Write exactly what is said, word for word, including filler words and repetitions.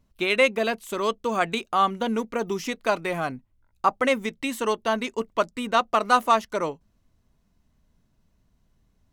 ਕਿਹੜੇ ਗਲਤ ਸਰੋਤ ਤੁਹਾਡੀ ਆਮਦਨ ਨੂੰ ਪ੍ਰਦੂਸ਼ਿਤ ਕਰਦੇ ਹਨ? ਆਪਣੇ ਵਿੱਤੀ ਸਰੋਤਾਂ ਦੀ ਉਤਪਤੀ ਦਾ ਪਰਦਾਫਾਸ਼ ਕਰੋ।